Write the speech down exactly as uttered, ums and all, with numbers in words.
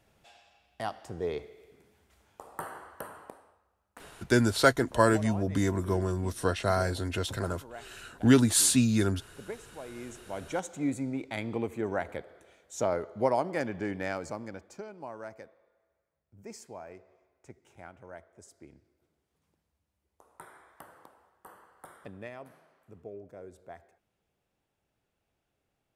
out to there. But then the second part of you will be able to go in with fresh eyes and just kind of really see. And the best way is by just using the angle of your racket. So what I'm going to do now is I'm going to turn my racket this way to counteract the spin. And now the ball goes back.